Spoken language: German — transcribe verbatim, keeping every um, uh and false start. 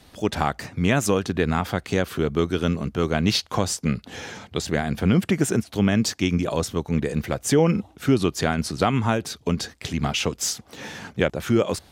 pro Tag. Mehr sollte der Nahverkehr für Bürgerinnen und Bürger nicht kosten. Das wäre ein vernünftiges Instrument gegen die Auswirkungen der Inflation, für sozialen Zusammenhalt und Klimaschutz. Ja, dafür aus